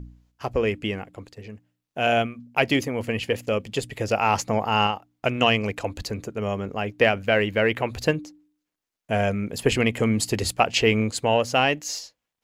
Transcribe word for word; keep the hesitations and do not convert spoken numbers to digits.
happily be in that competition. Um, I do think we'll finish fifth though, just because Arsenal are annoyingly competent at the moment. Like they are very, very competent, um, especially when it comes to dispatching smaller sides.